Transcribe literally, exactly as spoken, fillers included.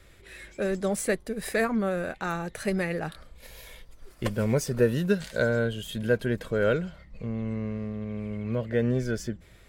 euh, dans cette ferme à Trémel? Eh bien, moi, c'est David. Euh, je suis de l'atelier Treuel. On organise ces